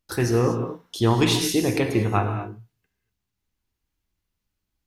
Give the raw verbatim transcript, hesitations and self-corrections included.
trésor qui enrichissait la cathédrale.